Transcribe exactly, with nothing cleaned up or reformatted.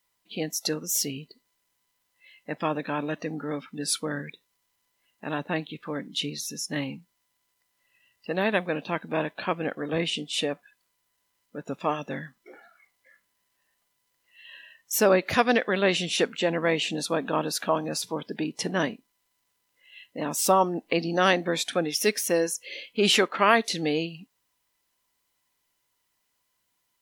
can't steal the seed. And Father God, let them grow from this word. And I thank you for it in Jesus' name. Tonight I'm going to talk about a covenant relationship with the Father. So a covenant relationship generation is what God is calling us for to be tonight. Now Psalm eighty-nine verse twenty-six says, He shall cry to me,